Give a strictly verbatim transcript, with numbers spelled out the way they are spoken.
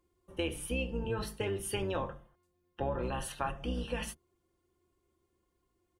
designios del Señor, por las fatigas